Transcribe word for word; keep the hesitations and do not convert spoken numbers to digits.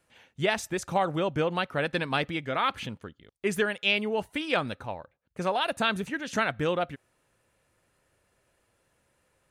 Yes, this card will build my credit, then it might be a good option for you. Is there an annual fee on the card? Because a lot of times, if you're just trying to build up your